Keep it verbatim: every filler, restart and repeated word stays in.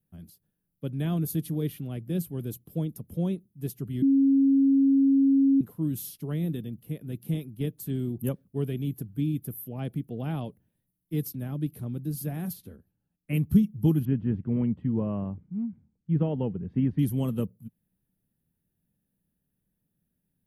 But now in a situation like this, where this point-to-point distribution, crews stranded and can't they can't get to yep. where they need to be to fly people out, it's now become a disaster. And Pete Buttigieg is going to uh, he's all over this. He's he's one of the